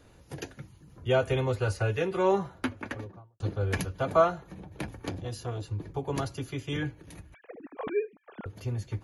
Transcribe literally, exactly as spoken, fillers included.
Ya tenemos la sal dentro, colocamos otra vez la tapa. Eso es un poco más difícil. Tienes que